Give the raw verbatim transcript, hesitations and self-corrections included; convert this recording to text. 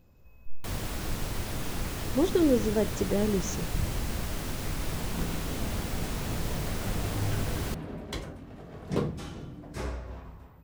Можно называть тебя Алисой?